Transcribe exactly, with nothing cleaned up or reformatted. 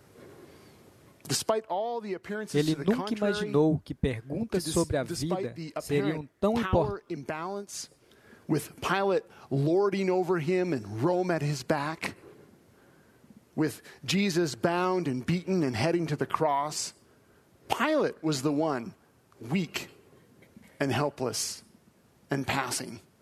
Ele nunca imaginou que perguntas sobre a vida seriam tão importantes. With Pilate lording over him and Rome at his back, with Jesus bound and beaten and heading to the cross, Pilate was the one weak and helpless and passing.